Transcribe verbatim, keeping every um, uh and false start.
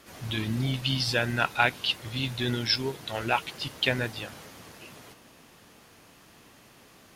de Nivisanaak vivent de nos jours dans l'Arctique canadien.